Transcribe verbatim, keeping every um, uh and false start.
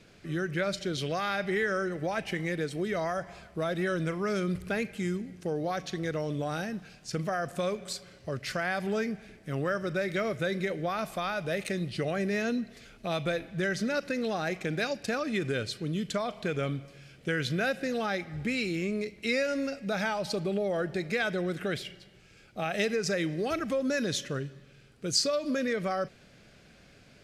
You're just as live here watching it as we are right here in the room. Thank you for watching it online. Some of our folks are traveling, and wherever they go, if they can get Wi-Fi, they can join in. Uh, but there's nothing like, and they'll tell you this when you talk to them, there's nothing like being in the house of the Lord together with Christians. Uh, it is a wonderful ministry, but so many of our